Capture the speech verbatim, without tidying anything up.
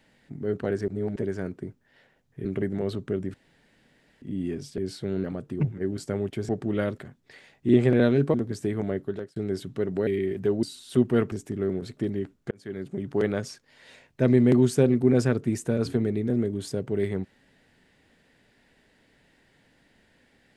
Me parece muy interesante. El ritmo súper diferente y es, es un llamativo. Me gusta mucho, es popular acá. Y en general el lo que usted dijo, Michael Jackson es súper bueno, eh, de un súper estilo de música, tiene canciones muy buenas. También me gustan algunas artistas femeninas, me gusta, por ejemplo,